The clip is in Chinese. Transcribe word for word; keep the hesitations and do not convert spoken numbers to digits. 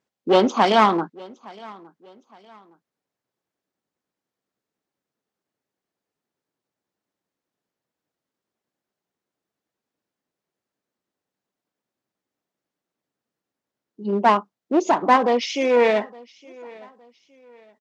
原材料呢？原材料呢？原材料呢？明白。你想到的是，你想到的是